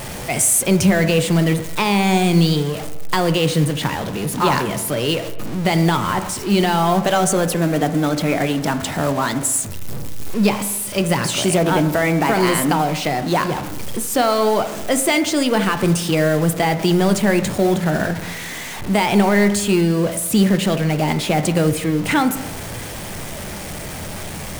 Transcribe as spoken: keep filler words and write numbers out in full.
interrogation when there's any allegations of child abuse, obviously, yeah. than not, you know. But also let's remember that the military already dumped her once. Yes, exactly. She's already been burned by from them. the scholarship. Yeah. yeah. So essentially what happened here was that the military told her that in order to see her children again, she had to go through counseling.